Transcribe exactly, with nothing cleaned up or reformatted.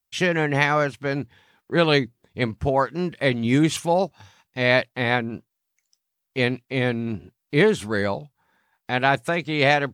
and how it's been really important and useful and, and in in Israel. And I think he had a